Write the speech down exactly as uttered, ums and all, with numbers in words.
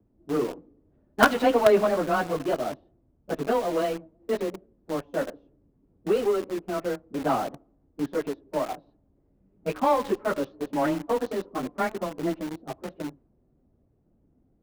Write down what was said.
rule. Not to take away whenever God will give us, but to go away fitted for service. We would encounter the God who searches for us. A call to purpose this morning focuses on the practical dimensions of Christian